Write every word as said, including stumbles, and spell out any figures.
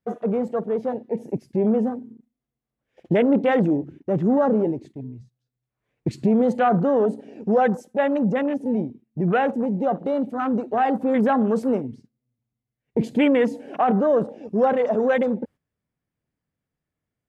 against oppression, it's extremism. Let me tell you that who are real extremists? Extremists are those who are spending generously the wealth which they obtain from the oil fields of Muslims. Extremists are those who are who had